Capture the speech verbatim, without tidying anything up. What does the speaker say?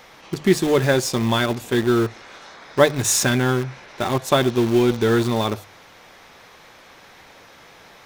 This piece of wood has some mild figure right in the center. The outside of the wood, there isn't a lot of